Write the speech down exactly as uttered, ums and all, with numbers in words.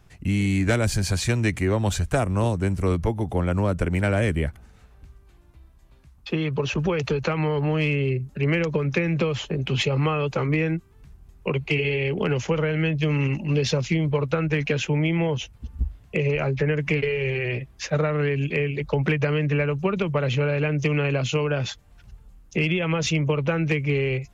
y da la sensación de que vamos a estar, ¿no?, dentro de poco con la nueva terminal aérea. Sí, por supuesto, estamos muy, primero contentos, entusiasmados también, porque bueno, fue realmente un, un desafío importante el que asumimos eh, al tener que cerrar el, el, completamente el aeropuerto para llevar adelante una de las obras, te diría, más importante que,